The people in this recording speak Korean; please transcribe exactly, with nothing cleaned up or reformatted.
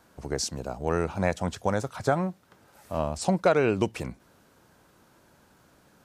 보겠습니다. 올 한 해 정치권에서 가장 어, 성과를 높인